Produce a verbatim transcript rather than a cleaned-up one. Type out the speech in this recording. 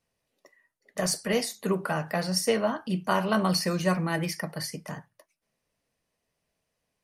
Després truca a casa seva i parla amb el seu germà discapacitat.